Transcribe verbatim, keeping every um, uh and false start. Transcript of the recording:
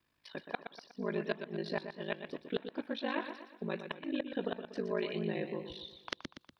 gekapt, worden dan de zaden recht tot plakken verzaagd om uiteindelijk gebruikt te worden in meubels.